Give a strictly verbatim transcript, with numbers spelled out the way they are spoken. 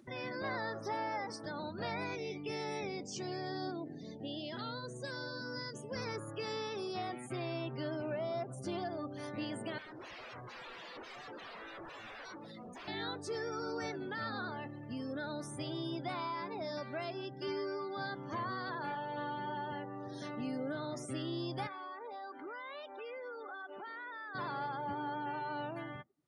Love just don't make it true. He also loves whiskey and cigarettes too. He's got down to an R. You don't see that, he'll break you apart. You don't see that.